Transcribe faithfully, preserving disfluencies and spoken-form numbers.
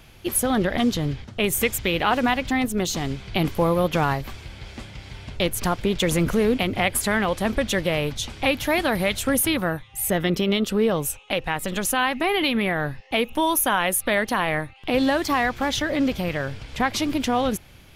eight-cylinder engine, a six-speed automatic transmission, and four-wheel drive. Its top features include an external temperature gauge, a trailer hitch receiver, seventeen inch wheels, a passenger side vanity mirror, a full-size spare tire, a low tire pressure indicator, traction control and